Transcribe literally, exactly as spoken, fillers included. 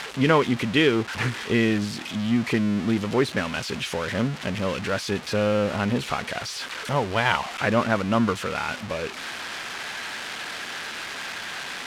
you know what you could do is you can leave a voicemail message for him, and he'll address it uh, on his podcast. Oh, wow. I don't have a number for that, but...